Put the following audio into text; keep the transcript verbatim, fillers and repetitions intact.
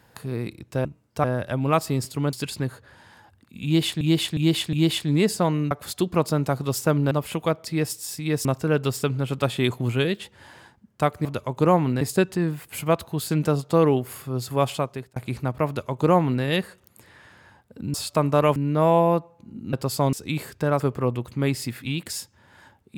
te, te emulacje instrumentycznych, jeśli, jeśli, jeśli, jeśli nie są tak w stu procentach dostępne, na przykład jest, jest na tyle dostępne, że da się ich użyć, tak naprawdę ogromny. Niestety w przypadku syntezatorów, zwłaszcza tych takich naprawdę ogromnych, sztandarowych, no to są ich teraz produkt Massive X